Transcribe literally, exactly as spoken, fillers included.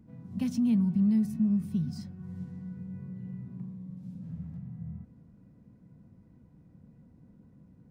Getting in will be no small feat.